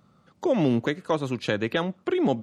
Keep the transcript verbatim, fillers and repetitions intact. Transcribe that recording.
Comunque, che cosa succede? Che a un primo